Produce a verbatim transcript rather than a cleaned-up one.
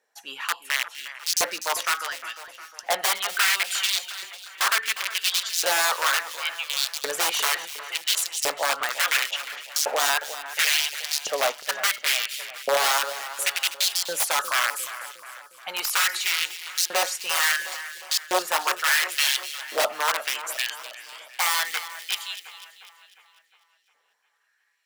to be helpful to people struggling with. And then you go to other people who do that, or in your organization, in this example in my village, or to like the midday, or the circles, and you start to understand who's and what drives them, what motivates them. And if you